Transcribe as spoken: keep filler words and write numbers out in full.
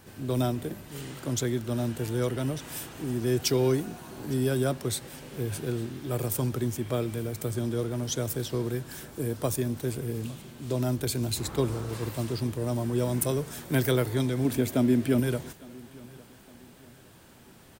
donante, conseguir donantes de órganos, y de hecho hoy día ya pues es el, la razón principal de la extracción de órganos se hace sobre eh, pacientes eh, donantes en asistolia. Por tanto es un programa muy avanzado en el que la región de Murcia es también pionera.